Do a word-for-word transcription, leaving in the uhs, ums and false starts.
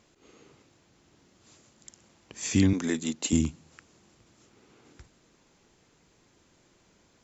фильм для детей